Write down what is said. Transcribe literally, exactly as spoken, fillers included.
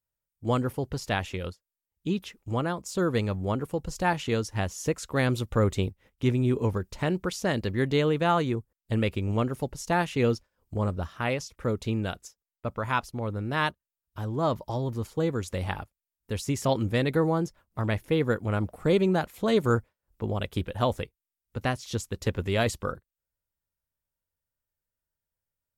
Wonderful Pistachios. Each one ounce serving of Wonderful Pistachios has six grams of protein, giving you over ten percent of your daily value and making Wonderful Pistachios one of the highest protein nuts. But perhaps more than that, I love all of the flavors they have. Their sea salt and vinegar ones are my favorite when I'm craving that flavor but want to keep it healthy. But that's just the tip of the iceberg.